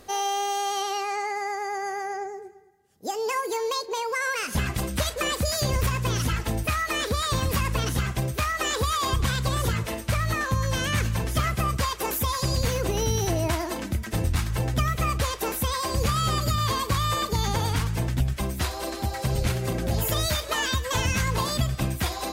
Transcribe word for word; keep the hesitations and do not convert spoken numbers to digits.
You know you make me wanna kick my heels up and throw my hands up and throw my head back and come on now. Don't forget to say you will. Don't forget to say yeah, yeah, yeah, yeah. Say it right now, baby.